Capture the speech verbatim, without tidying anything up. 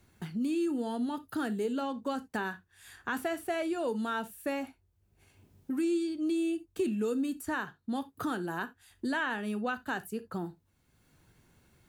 ní ìwọ̀n mọ́kànlélọ́gọ́ta, afẹ́fẹ́ yóò máa fẹ́ rí ní kìlómítà mọ́kànlá láàárín wákàtí kan.